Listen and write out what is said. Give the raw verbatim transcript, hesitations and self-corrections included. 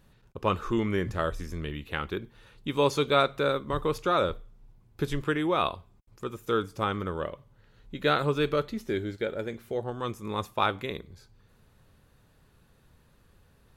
upon whom the entire season may be counted. You've also got uh, Marco Estrada pitching pretty well for the third time in a row. You got Jose Bautista, who's got, I think, four home runs in the last five games.